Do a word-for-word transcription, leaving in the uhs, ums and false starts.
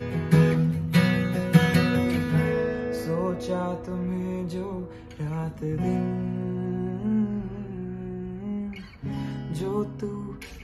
सोचा तुम्हें जो रात दिन जो तू